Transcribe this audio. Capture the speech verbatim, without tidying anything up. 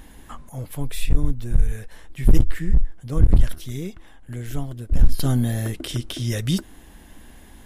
En fonction de, du vécu dans le quartier, le genre de personnes qui, qui y habitent.